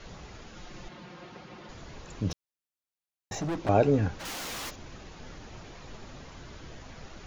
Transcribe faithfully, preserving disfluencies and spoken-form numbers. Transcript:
Себе парня.